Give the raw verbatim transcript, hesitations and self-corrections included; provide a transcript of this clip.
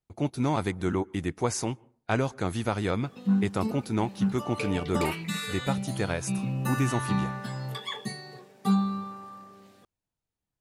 contenant avec de l'eau et des poissons, alors qu'un vivarium est un contenant qui peut contenir de l'eau, des parties terrestres ou des amphibiens.